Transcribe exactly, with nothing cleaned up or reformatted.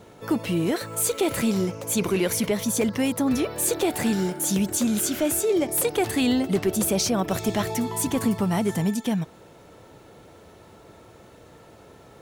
Coupure, Cicatril. Si brûlure superficielle peu étendue, Cicatril. Si utile, si facile, Cicatril. Le petit sachet emporté partout. Cicatril pommade est un médicament.